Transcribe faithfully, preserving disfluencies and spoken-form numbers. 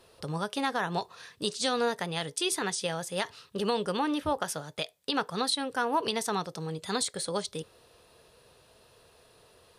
ともがきながらも、日常の中にある小さな幸せや疑問愚問にフォーカスを当て、今この瞬間を皆様と共に楽しく過ごしていく。